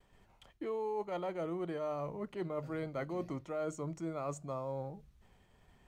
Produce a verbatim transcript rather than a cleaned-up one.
Yo, Kalakaru, they are okay, my friend. I go to try something else now.